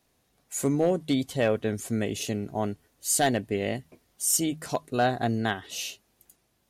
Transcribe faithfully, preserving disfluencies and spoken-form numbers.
For more detailed information on Senebier, see Cutler and Nash.